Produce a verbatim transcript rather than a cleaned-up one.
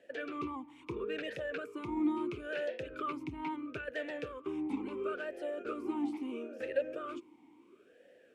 بعدمونو خوبی میخوای واسه اونا که میخواستن بعدمونو تو رفاقت گذاشتیم زیر پاش